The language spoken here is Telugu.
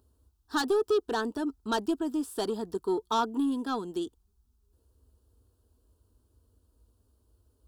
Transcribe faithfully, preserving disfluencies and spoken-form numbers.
హదోతీ ప్రాంతం మధ్యప్రదేశ్ సరిహద్దుకు ఆగ్నేయంగా ఉంది.